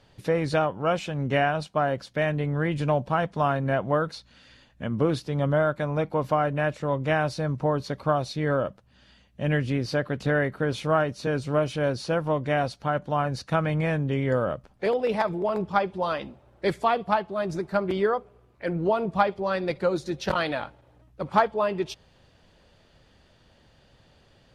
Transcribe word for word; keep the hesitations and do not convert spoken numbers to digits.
Phase out Russian gas by expanding regional pipeline networks and boosting American liquefied natural gas imports across Europe. Energy Secretary Chris Wright says Russia has several gas pipelines coming into Europe. They only have one pipeline. They have five pipelines that come to Europe and one pipeline that goes to China. The pipeline to China